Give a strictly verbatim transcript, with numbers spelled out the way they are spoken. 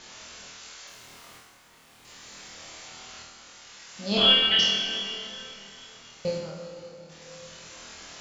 Нет.